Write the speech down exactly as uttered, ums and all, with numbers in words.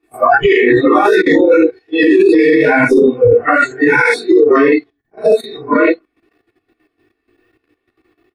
Okay, so I think what you just say as a person, it has to be right. That's right.